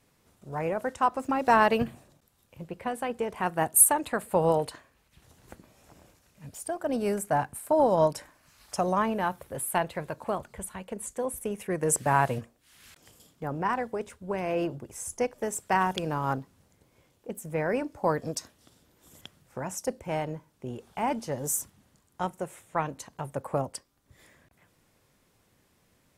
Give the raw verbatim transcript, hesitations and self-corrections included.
right over top of my batting. And because I did have that center fold, I'm still going to use that fold to line up the center of the quilt because I can still see through this batting. No matter which way we stick this batting on, it's very important for us to pin the edges of the front of the quilt.